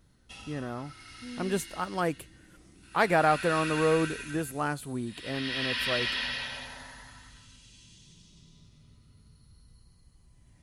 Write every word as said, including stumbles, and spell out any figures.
You know? I'm just, I'm like, I got out there on the road this last week, and, and it's like,